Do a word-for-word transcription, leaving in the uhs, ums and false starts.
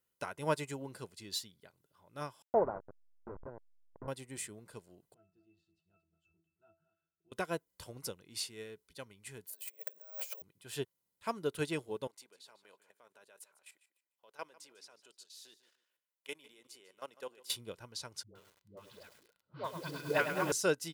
打电话进去问客服其实是一样的。好，那后来我打电话进去询问客服关于这件事情要怎么处理。那我大概统整了一些比较明确的资讯，也跟大家说明，就是他们的推荐活动基本上没有开放大家查询，哦，他们基本上就只是给你连结，然后你丢给亲友，他们上车，然后就这样。这样的设计